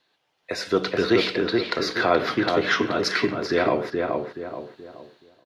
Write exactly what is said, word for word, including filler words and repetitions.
Es wird berichtet, dass Karl Friedrich schon als Kind sehr auf, sehr auf, sehr auf, sehr auf